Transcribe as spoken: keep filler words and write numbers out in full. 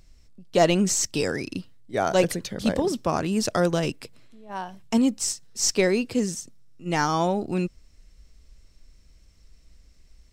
getting scary. Yeah, like, it's like terrifying. People's bodies are like, yeah, and it's scary because now when